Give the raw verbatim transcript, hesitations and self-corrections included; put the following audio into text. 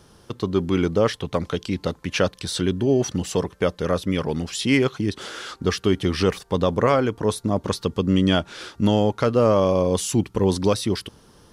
методы были, да, что там какие-то отпечатки следов, ну, сорок пятый размер, он у всех есть, да что этих жертв подобрали просто-напросто под меня. Но когда суд провозгласил, что